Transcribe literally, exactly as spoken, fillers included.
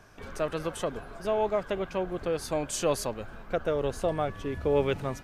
Cały czas do przodu. Załoga tego czołgu to są trzy osoby. K T O Rosomak, czyli kołowy transport.